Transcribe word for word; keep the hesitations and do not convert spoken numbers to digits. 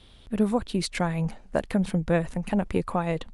but of what use trying? That comes from birth and cannot be acquired.